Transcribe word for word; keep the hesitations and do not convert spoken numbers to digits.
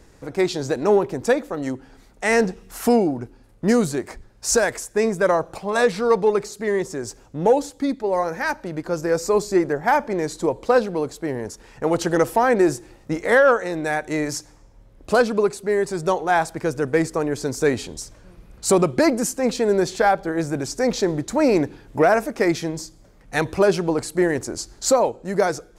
Vacations that no one can take from you, and food, music, sex, things that are pleasurable experiences. Most people are unhappy because they associate their happiness to a pleasurable experience. And what you're going to find is the error in that is pleasurable experiences don't last because they're based on your sensations. So the big distinction in this chapter is the distinction between gratifications and pleasurable experiences. So you guys